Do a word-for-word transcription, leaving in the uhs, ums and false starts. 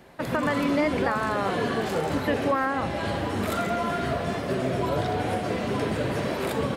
La femme à lunettes là, tout ce coin.